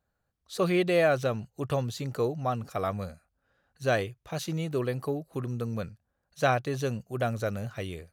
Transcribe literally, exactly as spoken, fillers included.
शहीद-ए-आजम उधम सिंहखौ मान खालामो, जाय फासिनि दौलेंखौ खुदुमदोंमोन जाहाथे जों उदां जानो हायो।